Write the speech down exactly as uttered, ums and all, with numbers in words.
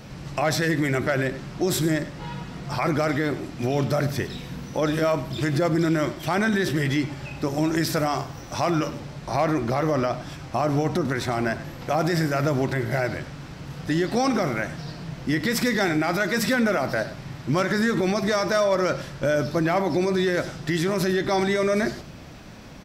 आज से एक महीना पहले उसमें हर घर के वोट दर्ज थे और अब फिर जब इन्होंने फाइनल लिस्ट भेजी तो उन इस तरह हर हर घर वाला हर वोटर परेशान है, आधे से ज़्यादा वोटें गायब हैं। तो ये कौन कर रहा है? ये किसके क्या नादरा किसके अंडर आता है? मरकज़ी हुकूमत के आता है और पंजाब हुकूमत ये टीचरों से ये काम लिया उन्होंने।